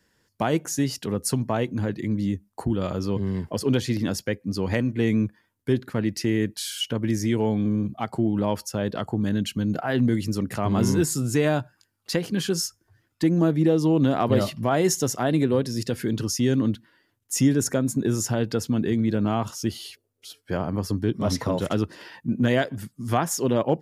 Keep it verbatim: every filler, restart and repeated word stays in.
Bike-Sicht oder zum Biken halt irgendwie cooler. Also mhm. aus unterschiedlichen Aspekten, so Handling, Bildqualität, Stabilisierung, Akkulaufzeit, Akkumanagement, allen möglichen so ein Kram. Mhm. Also es ist ein sehr technisches Ding mal wieder so, ne? Aber ja. ich weiß, dass einige Leute sich dafür interessieren und Ziel des Ganzen ist es halt, dass man irgendwie danach sich ja einfach so ein Bild machen konnte. Also naja, was oder ob